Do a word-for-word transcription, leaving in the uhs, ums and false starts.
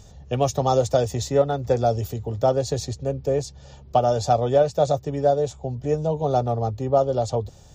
Hemos tomado esta decisión ante las dificultades existentes para desarrollar estas actividades cumpliendo con la normativa de las autoridades.